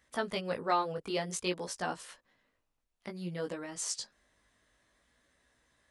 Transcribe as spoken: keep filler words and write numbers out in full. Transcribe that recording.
Something went wrong with the unstable stuff, and you know the rest.